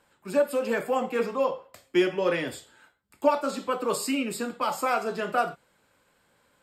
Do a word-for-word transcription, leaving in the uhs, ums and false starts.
Cruzeiro precisou de reforma, quem ajudou? Pedro Lourenço. Cotas de patrocínio sendo passadas, adiantadas.